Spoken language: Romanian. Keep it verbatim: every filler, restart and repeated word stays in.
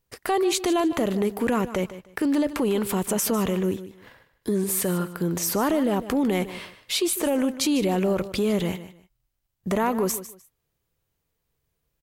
ca niște lanterne curate când le pui în fața soarelui. Însă când soarele apune și strălucirea lor piere, dragoste